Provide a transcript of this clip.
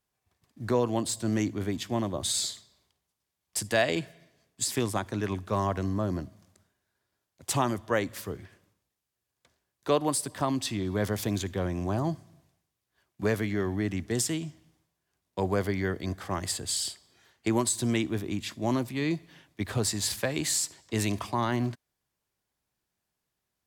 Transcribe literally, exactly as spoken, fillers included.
God wants to meet with each one of us. Today, just feels like a little garden moment, a time of breakthrough. God wants to come to you whether things are going well, whether you're really busy, or whether you're in crisis. He wants to meet with each one of you because his face is inclined